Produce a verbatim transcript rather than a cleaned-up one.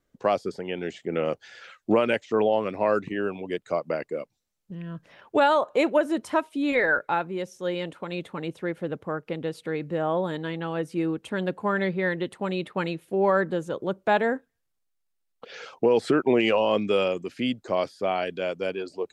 processing industry is going to run extra long and hard here, and we'll get caught back up. Yeah. Well, it was a tough year, obviously, in twenty twenty-three for the pork industry, Bill. And I know as you turn the corner here into twenty twenty-four, does it look better? Well, certainly on the, the feed cost side, uh, that is looking